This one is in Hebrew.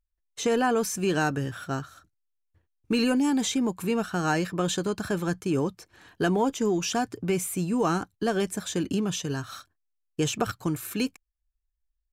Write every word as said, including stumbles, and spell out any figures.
שאלה לא סבירה בהכרח. מיליוני אנשים עוקבים אחרייך ברשתות החברתיות, למרות שהורשת בסיוע לרצח של אמא שלך. יש בך קונפליקט